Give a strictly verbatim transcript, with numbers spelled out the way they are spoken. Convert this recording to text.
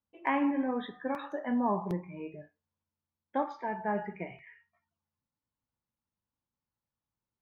Eindeloze krachten en mogelijkheden. Dat staat buiten kijf.